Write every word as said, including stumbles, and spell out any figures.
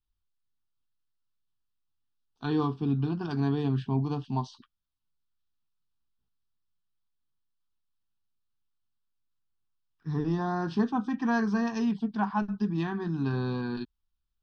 ايوه، في البلاد الاجنبيه مش موجوده في مصر. هي شايفها فكره زي اي فكره حد بيعمل